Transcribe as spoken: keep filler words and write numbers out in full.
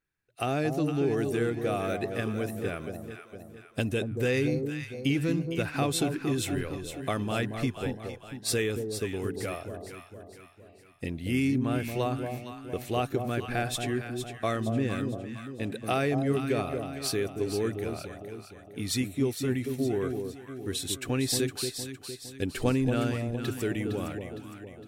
I, the Lord their God, am with them, and that they, even the house of Israel, are my people, saith the Lord God. And ye, my flock, the flock of my pasture, are men, and I am your God, saith the Lord God. Ezekiel thirty-four, verses twenty-six and twenty-nine to thirty-one.